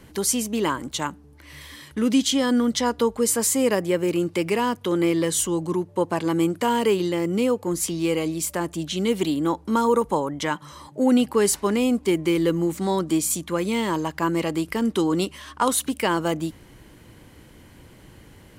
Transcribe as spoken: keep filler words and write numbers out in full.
si sbilancia. L'U D C ha annunciato questa sera di aver integrato nel suo gruppo parlamentare il neoconsigliere agli Stati ginevrino Mauro Poggia, unico esponente del Mouvement des Citoyens alla Camera dei Cantoni, auspicava di